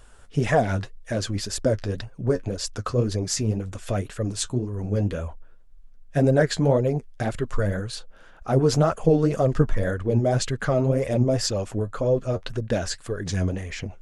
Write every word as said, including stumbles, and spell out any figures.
He had, as we suspected, witnessed the closing scene of the fight from the schoolroom window. And the next morning, after prayers, I was not wholly unprepared when Master Conway and myself were called up to the desk for examination.